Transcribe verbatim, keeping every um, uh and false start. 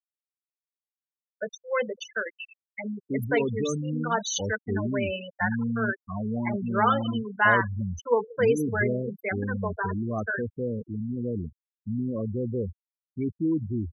but toward the church. And it's like you're seeing God strip in a way that hurts and drawing you back to a place where you can say, I'm going to go back to church.